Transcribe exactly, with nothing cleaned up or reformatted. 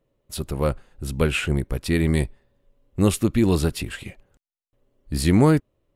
этого с большими потерями наступило затишье. Зимой